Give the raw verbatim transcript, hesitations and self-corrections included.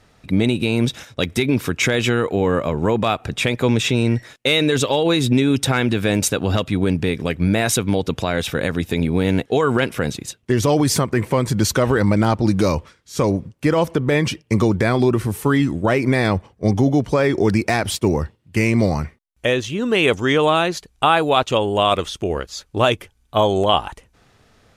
mini games like digging for treasure or a robot Pachinko machine. And there's always new timed events that will help you win big, like massive multipliers for everything you win, or rent frenzies. There's always something fun to discover in Monopoly Go. So get off the bench and go download it for free right now on Google Play or the App Store. Game on. As you may have realized, I watch a lot of sports, like a lot.